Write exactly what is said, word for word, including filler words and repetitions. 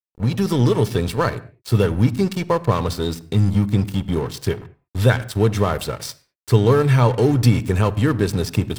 We do the little things right so that we can keep our promises and you can keep yours too. That's what drives us. To learn how O D can help your business keep its